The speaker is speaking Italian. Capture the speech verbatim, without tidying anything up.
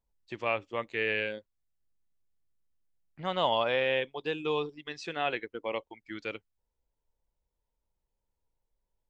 Si fa si fa anche... No, no, è modello tridimensionale che preparo a computer.